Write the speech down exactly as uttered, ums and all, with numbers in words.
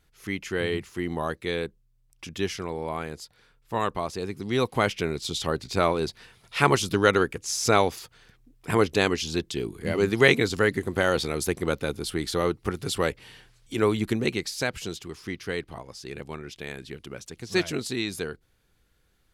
free trade, free market, traditional alliance, foreign policy. I think the real question, it's just hard to tell, is how much is the rhetoric itself, how much damage does it do? I mean, the Reagan is a very good comparison. I was thinking about that this week. So I would put it this way. You know, you can make exceptions to a free trade policy, and everyone understands you have domestic constituencies. Right. They're